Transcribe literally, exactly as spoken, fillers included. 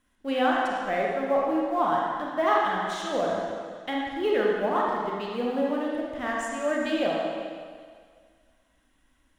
We ought to pray for what we want, of that I'm sure, and Peter wanted to be the only one who could pass the ordeal.